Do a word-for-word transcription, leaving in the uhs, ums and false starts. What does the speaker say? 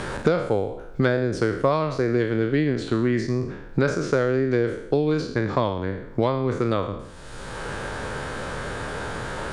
Therefore, men, insofar as they live in obedience to reason, necessarily live always in harmony, one with another.